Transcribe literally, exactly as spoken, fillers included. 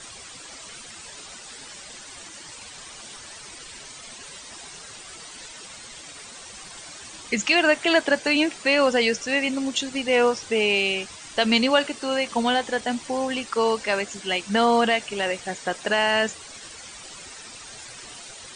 Es que verdad que la trata bien feo, o sea, yo estuve viendo muchos videos de, también igual que tú, de cómo la trata en público, que a veces la ignora, que la deja hasta atrás.